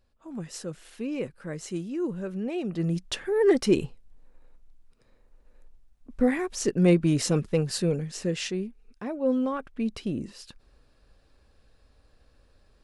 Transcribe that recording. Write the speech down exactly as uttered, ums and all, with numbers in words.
"Oh, my Sophia," cries he, "you have named an eternity." "Perhaps it may be something sooner," says she. "I will not be teased."